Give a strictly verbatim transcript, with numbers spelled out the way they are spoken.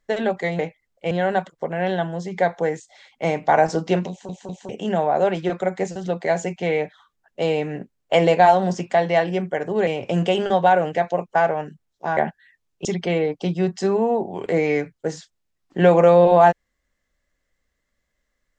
de lo que vinieron a proponer en la música, pues eh, para su tiempo fue, fue- fue innovador y yo creo que eso es lo que hace que em, el legado musical de alguien perdure. ¿En qué innovaron? ¿Qué aportaron? A decir que, que YouTube pues logró